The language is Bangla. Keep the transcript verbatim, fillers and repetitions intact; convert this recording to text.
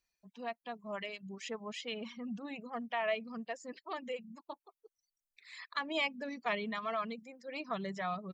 বদ্ধ একটা ঘরে বসে বসে দুই ঘন্টা আড়াই ঘন্টা সিনেমা দেখবো আমি একদমই পারি না। আমার অনেকদিন ধরেই হলে যাওয়া হচ্ছে